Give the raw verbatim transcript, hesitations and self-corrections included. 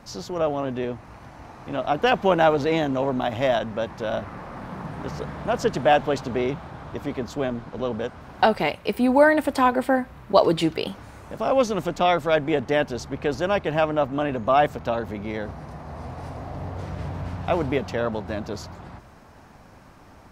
This is what I want to do. You know, at that point I was in over my head, but uh, it's not such a bad place to be if you can swim a little bit. Okay, if you weren't a photographer, what would you be? If I wasn't a photographer, I'd be a dentist, because then I could have enough money to buy photography gear. I would be a terrible dentist.